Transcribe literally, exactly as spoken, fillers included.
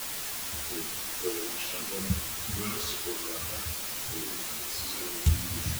Böyle işlemlerin böyle sporlarda size